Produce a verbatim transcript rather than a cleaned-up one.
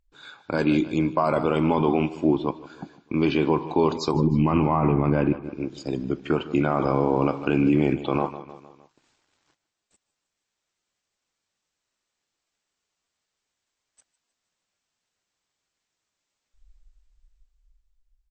magari impara però in modo confuso, invece col corso, con il manuale magari sarebbe più ordinato l'apprendimento, no?